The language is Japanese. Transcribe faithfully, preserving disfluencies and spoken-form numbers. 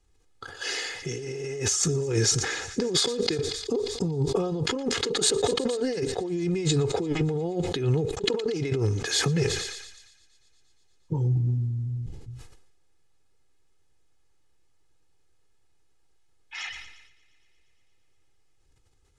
えー、すごいですね。でもそうやって、ううん、あのプロンプトとしては言葉でこういうイメージのこういうものっていうのを言葉で入れるんですよね。うん、